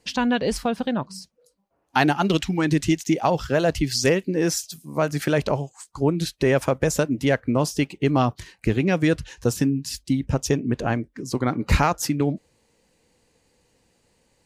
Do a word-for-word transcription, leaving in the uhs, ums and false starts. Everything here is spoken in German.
Standard ist Volferinox. Eine andere Tumorentität, die auch relativ selten ist, weil sie vielleicht auch aufgrund der verbesserten Diagnostik immer geringer wird, das sind die Patienten mit einem sogenannten Karzinom